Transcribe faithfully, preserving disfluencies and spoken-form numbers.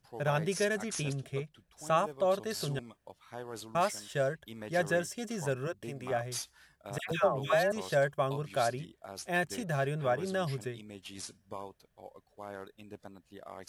रांदीगर जी टीम खे साफ़ तौर ते सुञाणप, ख़ासि शर्ट या जर्सीअ जी ज़रूरत थींदी आहे, जेका वॻाइण जी शर्ट वांगुरु कारी ऐं अछी धारियुनि वारी न हुजे।